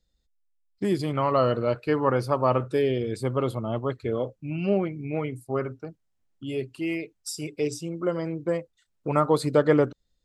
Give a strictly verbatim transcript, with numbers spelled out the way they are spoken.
Sí, sí, no, la verdad es que por esa parte ese personaje pues quedó muy, muy fuerte y es que sí, es simplemente una cosita que le